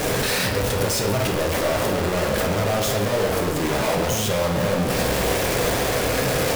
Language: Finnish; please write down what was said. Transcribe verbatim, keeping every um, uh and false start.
Että tässä on väkivaltaa. Meillä on sitä valokuvia. Se on